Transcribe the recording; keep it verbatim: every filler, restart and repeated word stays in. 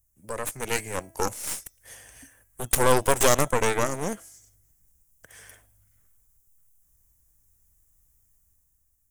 बर्फ मिलेगी हमको, तो थोड़ा ऊपर जाना पड़ेगा हमें।